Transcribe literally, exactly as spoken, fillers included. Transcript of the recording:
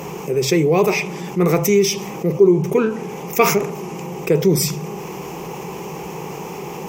هذا شيء واضح، ما نغطيش ونقوله بكل فخر كتونسي.